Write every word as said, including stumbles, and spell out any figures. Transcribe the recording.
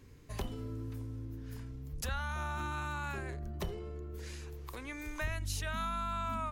Die when you mention